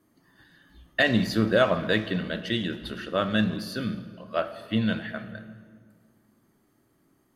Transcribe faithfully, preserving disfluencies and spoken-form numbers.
Aniso daɣen dakken mačči d tuccḍa ma nusem ɣef win nḥemmel.